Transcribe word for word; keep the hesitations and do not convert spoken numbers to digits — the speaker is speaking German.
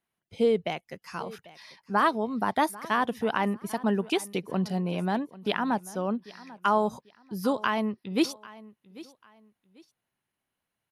Pillbag gekauft. Warum war das gerade für ein, ich sag mal, Logistikunternehmen wie Amazon auch so ein wichtiges